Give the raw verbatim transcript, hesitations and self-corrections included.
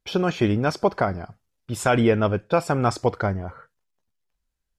Przynosili na spotkania, pisali je nawet czasem na spotkaniach.